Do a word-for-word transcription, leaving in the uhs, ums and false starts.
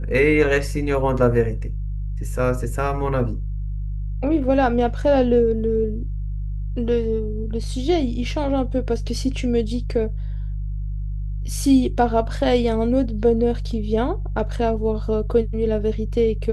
et ils restent ignorants de la vérité. C'est ça, c'est ça à mon avis. Oui, voilà, mais après, là, le, le, le, le sujet, il il change un peu parce que si tu me dis que si par après, il y a un autre bonheur qui vient, après avoir euh, connu la vérité et que